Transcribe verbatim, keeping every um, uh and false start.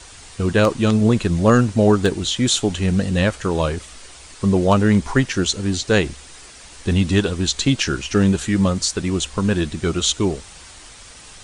No doubt young Lincoln learned more that was useful to him in afterlife from the wandering preachers of his day than he did of his teachers during the few months that he was permitted to go to school.